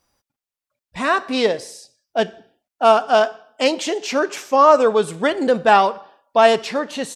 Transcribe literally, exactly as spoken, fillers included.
Papias, a, a, a ancient church father, was written about by a church historian.